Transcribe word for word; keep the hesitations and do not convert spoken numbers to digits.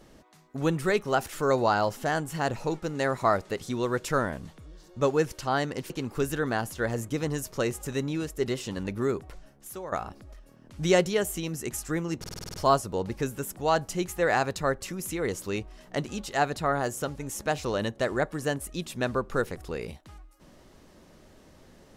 When Drake left for a while, fans had hope in their heart that he will return. But with time, Inquisitor Master has given his place to the newest addition in the group, Sora. The idea seems extremely plausible because the squad takes their avatar too seriously, and each avatar has something special in it that represents each member perfectly.